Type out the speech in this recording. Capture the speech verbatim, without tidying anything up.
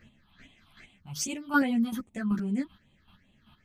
씨름과 관련된 속담으로는